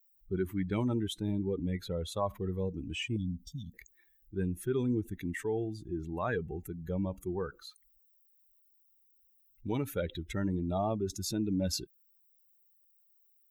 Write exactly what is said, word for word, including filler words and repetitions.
But if we don't understand what makes our software development machine tick, then fiddling with the controls is liable to gum up the works. One effect of turning a knob is to send a message.